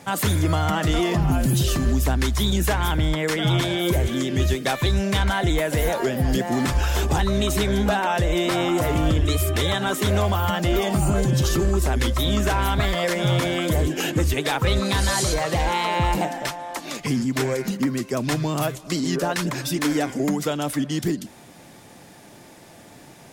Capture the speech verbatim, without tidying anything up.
I see money, shoes and me jeans and me ring. Hey, me drink a thing and I lazy when me pull on the cymbal. Hey, this day and I see no money. Gucci shoes and me jeans and me ring. Hey, me drink a thing and I lazy. Hey boy, you make a mama heart beat and she lay a horse and a feed the pin.